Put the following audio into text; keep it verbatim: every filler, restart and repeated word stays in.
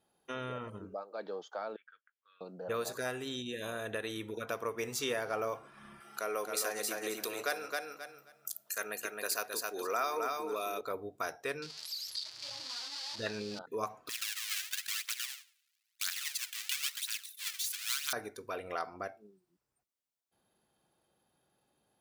Ya dari Hmm. Bangka jauh sekali ke, ke daerah Jauh Bangka. sekali ya, dari ibu kota provinsi ya. Kalau kalau misalnya di Belitung kan kan karena kita satu pulau, dua kabupaten, dan waktu gitu paling lambat.